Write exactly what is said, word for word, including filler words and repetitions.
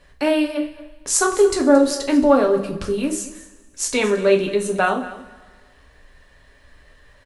A something to roast and boil, if you please, stammered Lady Isabel.